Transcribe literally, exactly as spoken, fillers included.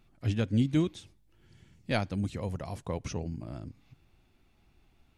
Als je dat niet doet, ja, dan moet je over de afkoopsom uh,